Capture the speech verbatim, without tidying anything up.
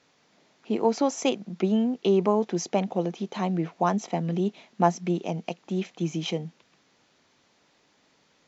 he also said being able to spend quality time with one's family must be an active decision